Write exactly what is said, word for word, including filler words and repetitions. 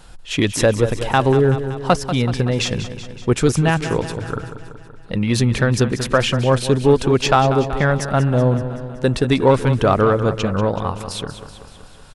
she had said with a cavalier, husky intonation, which was natural to her, and using turns of expression more suitable to a child of parents unknown than to the orphaned daughter of a general officer.